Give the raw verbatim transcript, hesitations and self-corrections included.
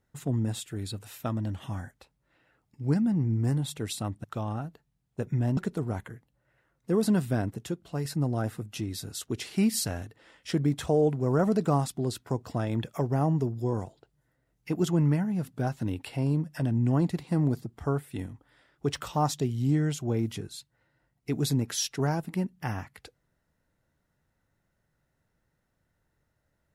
mysteries of the feminine heart. Women minister something to God that men... Look at the record. There was an event that took place in the life of Jesus, which he said should be told wherever the gospel is proclaimed around the world. It was when Mary of Bethany came and anointed him with the perfume, which cost a year's wages. It was an extravagant act